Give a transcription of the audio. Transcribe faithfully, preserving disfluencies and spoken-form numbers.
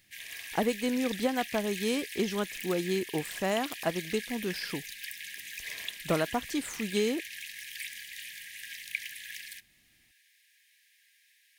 avec des murs bien appareillés et jointoyés au fer avec béton de chaux. Dans la partie fouillée,